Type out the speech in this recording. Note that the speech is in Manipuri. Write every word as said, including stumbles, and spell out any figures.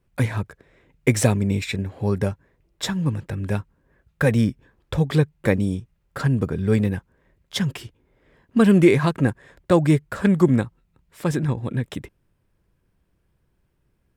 ꯑꯩꯍꯥꯛ ꯑꯦꯛꯖꯥꯃꯤꯅꯦꯁꯟ ꯍꯣꯜꯗ ꯆꯪꯕ ꯃꯇꯝꯗ ꯀꯔꯤ ꯊꯣꯛꯂꯛꯀꯅꯤ ꯈꯟꯕꯒ ꯂꯣꯏꯅꯅ ꯆꯪꯈꯤ ꯃꯔꯝꯗꯤ ꯑꯩꯍꯥꯛꯅ ꯇꯧꯒꯦ ꯈꯟꯒꯨꯝꯅ ꯐꯖꯅ ꯍꯣꯠꯅꯈꯤꯗꯦ ꯫